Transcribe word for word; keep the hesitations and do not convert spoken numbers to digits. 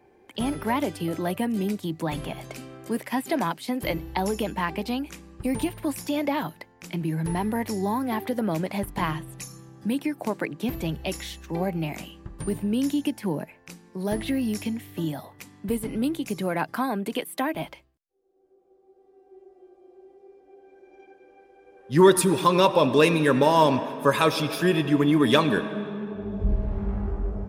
and gratitude like a Minky blanket. With custom options and elegant packaging, your gift will stand out and be remembered long after the moment has passed. Make your corporate gifting extraordinary with Minky Couture. Luxury you can feel. Visit minky couture dot com to get started. You were too hung up on blaming your mom for how she treated you when you were younger.